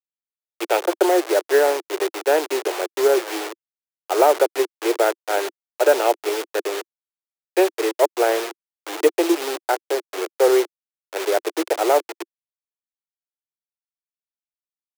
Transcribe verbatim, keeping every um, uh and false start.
You can customize the appearance with a design based on material used, allow Gapless playback, and other now playing settings. Since it is offline, you definitely need access to your storage, and the application allows you to